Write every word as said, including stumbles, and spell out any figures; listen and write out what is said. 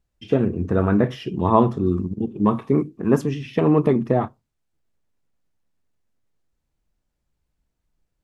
تشتغل انت لو ما عندكش مهارة الماركتينج، الناس مش هتشتري المنتج بتاعك.